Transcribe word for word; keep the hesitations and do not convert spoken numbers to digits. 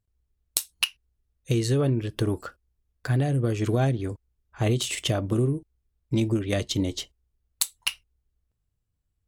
Eizooba nirituruka kandi aha rubaju rwaryo hariho ekicu kya bururu n'eiguru rya kinekye.